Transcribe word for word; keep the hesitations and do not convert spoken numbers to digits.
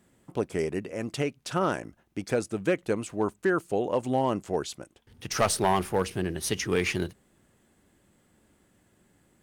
complicated and take time because the victims were fearful of law enforcement. To trust law enforcement in a situation that